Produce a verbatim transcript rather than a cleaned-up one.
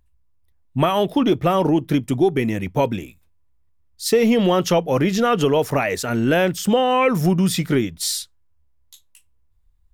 My uncle dey plan road trip to go Benin Republic. Say him wan chop original jollof rice and learn small voodoo secrets.